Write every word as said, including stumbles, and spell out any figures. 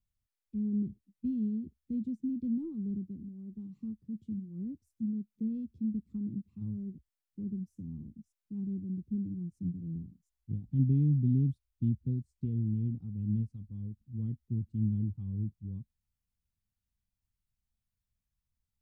And B, they just need to know a little bit more about how coaching works and that they can become empowered for themselves rather than depending on somebody else. Yeah, and do you believe people still need awareness about what coaching and how it works?